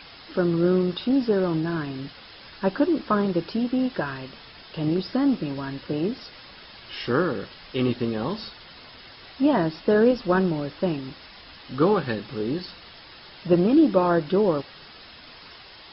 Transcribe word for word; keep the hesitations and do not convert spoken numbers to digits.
From room two oh nine. I couldn't find the T V guide. Can you send me one, please? Sure. Anything else? Yes, there is one more thing. Go ahead, please. The minibar door